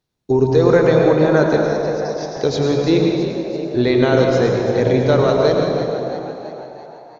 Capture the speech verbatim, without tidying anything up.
Urteurren egunean ateratasunetik Lenarotzen, herritar baten